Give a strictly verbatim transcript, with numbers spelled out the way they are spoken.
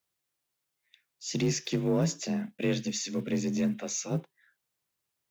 Сирийские власти, прежде всего президент Асад,